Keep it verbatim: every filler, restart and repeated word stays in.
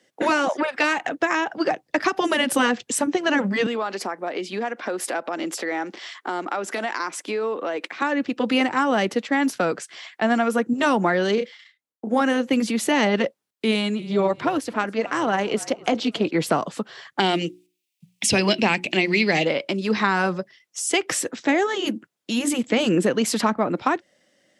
Well, we've got about we got a couple minutes left. Something that I really wanted to talk about is you had a post up on Instagram. Um, I was going to ask you, like, how do people be an ally to trans folks? And then I was like, no, Marley, one of the things you said in your post of how to be an ally is to educate yourself. Um, so I went back and I reread it, and you have six fairly easy things, at least to talk about in the podcast,